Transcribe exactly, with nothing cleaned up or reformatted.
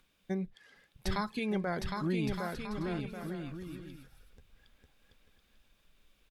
and talking about talking grief, about talking grief, about grief. grief.